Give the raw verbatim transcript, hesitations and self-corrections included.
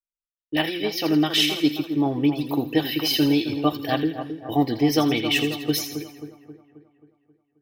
L'arrivée sur le marché d'équipements médicaux perfectionnés et portables rendent désormais les choses possibles.